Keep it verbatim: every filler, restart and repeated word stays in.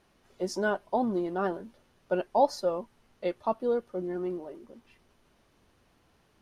is not only an island, but also a popular programming language.